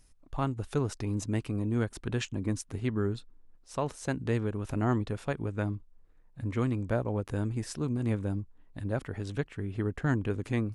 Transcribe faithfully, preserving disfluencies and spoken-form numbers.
Upon the Philistines making a new expedition against the Hebrews, Saul sent David with an army to fight with them, and joining battle with them he slew many of them, and after his victory he returned to the king.